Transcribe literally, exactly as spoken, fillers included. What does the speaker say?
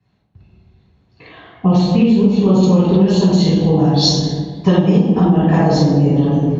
Als pisos les obertures són circulars, també emmarcades en pedra.